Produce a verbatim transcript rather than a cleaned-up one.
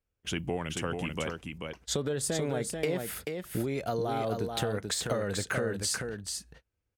actually born in, actually Turkey, born in but, Turkey, but so they're saying so they're like saying if like, if we allow, we allow the Turks the Turks or the Kurds, or the Kurds